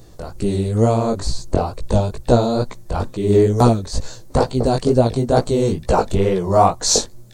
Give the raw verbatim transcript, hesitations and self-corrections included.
Ducky Rugs, duck, duck, duck, Ducky Rugs, ducky, ducky, ducky, ducky, Ducky Rugs.